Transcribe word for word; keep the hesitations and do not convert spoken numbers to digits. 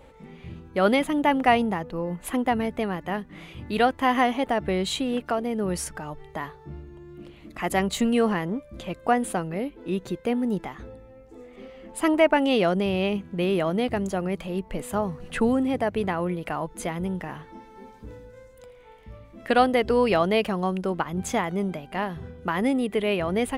연애 상담가인 나도 상담할 때마다 이렇다 할 해답을 쉬이 꺼내놓을 수가 없다. 가장 중요한 객관성을 잃기 때문이다. 상대방의 연애에 내 연애 감정을 대입해서 좋은 해답이 나올 리가 없지 않은가. 그런데도 연애 경험도 많지 않은 내가 많은 이들의 연애